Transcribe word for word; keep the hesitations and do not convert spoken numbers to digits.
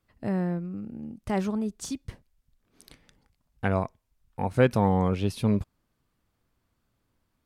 euh, ta journée type? Alors, en fait, en gestion de